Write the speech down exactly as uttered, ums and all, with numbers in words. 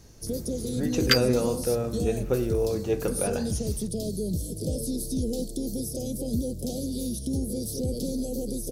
Richard Gladiator, Jennifer Yeoh, Jacob Ballas.